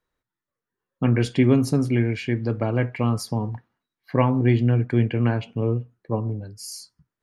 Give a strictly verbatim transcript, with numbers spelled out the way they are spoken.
Under Stevenson's leadership, the ballet transformed from regional to international prominence.